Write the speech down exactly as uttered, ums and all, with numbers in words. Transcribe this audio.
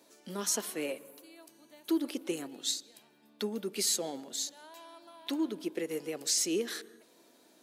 Nossa fé, tudo que temos, tudo que somos, tudo que pretendemos ser,